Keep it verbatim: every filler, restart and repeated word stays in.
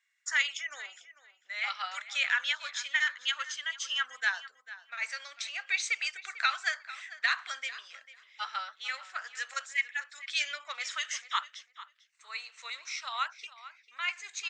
sair de novo, né? Uhum. Porque a minha rotina, minha rotina tinha mudado, mas eu não tinha percebido por causa da pandemia. Uhum. E eu, eu vou dizer pra tu que no começo foi um choque. Foi, foi um choque, mas eu tinha